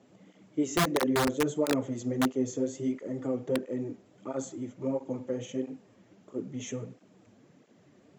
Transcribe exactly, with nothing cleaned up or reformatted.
He said that it was just one of his many cases he encountered and asked if more compassion could be shown